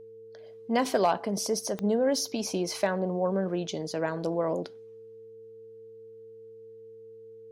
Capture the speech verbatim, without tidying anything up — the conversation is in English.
"Nephila" consists of numerous species found in warmer regions around the world.